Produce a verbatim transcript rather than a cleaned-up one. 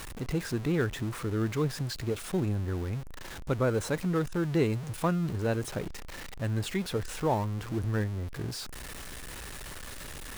It takes a day or two for the rejoicings to get fully underway, but by the second or third day, fun is at its height, and the streets are thronged with merrymakers.